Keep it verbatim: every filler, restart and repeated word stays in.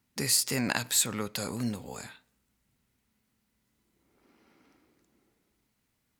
Dus ten absoluter Unruhe.